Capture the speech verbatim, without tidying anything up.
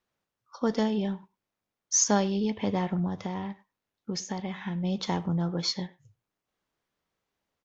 خدایا سایه پدر و مادر رو سر همه جوونا باشه